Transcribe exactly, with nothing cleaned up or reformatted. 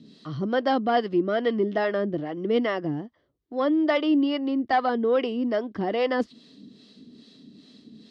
ಅಹಮದಾಬಾದ್ ವಿಮಾನ ನಿಲ್ದಾಣದ್ ರನ್ವೇನ್ಯಾಗ ಒಂದಡಿ ನೀರ್ ನಿಂತಾವ ನೋಡಿ ನಂಗ್ ಖರೇನ